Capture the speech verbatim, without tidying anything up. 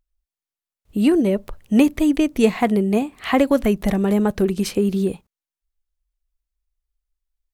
U N E P nĩ ĩteithĩtie hanene harĩ gũthaitĩra marĩa matũrigicĩirie.